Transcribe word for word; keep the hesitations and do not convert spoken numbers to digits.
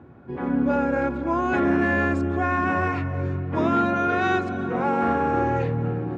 But I've one last cry, one last cry.